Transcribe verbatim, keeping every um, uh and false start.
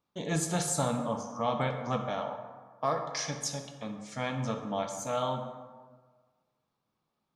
He is the son of Robert Lebel, art critic and friend of Marcel